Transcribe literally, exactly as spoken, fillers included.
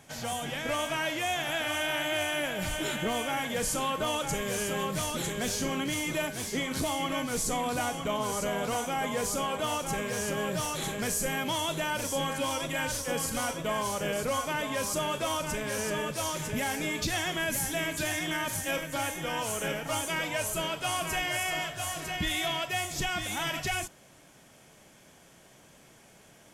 روغای ساداته نشون میده این خانم سالت داره. روغای ساداته مثل مادر بزرگش قسمت داره. روغای ساداته یعنی که مثل زینب عفت داره. روغای ساداته بیاد امشب هر کس